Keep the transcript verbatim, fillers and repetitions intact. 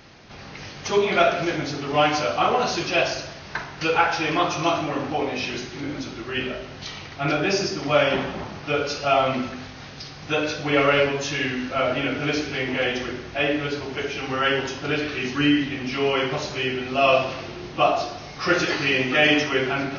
Talking about the commitment of the writer, I want to suggest that actually a much, much more important issue is the commitment of the reader. And that this is the way that, um, that we are able to uh, you know, politically engage with apolitical fiction. We're able to politically read, enjoy, possibly even love, but critically engage with and